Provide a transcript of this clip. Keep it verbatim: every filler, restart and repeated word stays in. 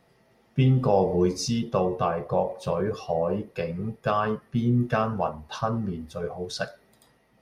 邊個會知道大角嘴海景街邊間雲吞麵最好食